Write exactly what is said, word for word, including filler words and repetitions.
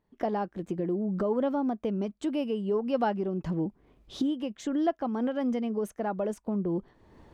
ಕಲಾಕೃತಿಗಳು ಗೌರವ ಮತ್ತೆ ಮೆಚ್ಚುಗೆಗೆ ಯೋಗ್ಯವಾಗಿರೋಂಥವು. ಹೀಗೆ ಕ್ಷುಲ್ಲಕ ಮನರಂಜನೆಗೋಸ್ಕರ ಬಳಸ್ಕೊಂಡು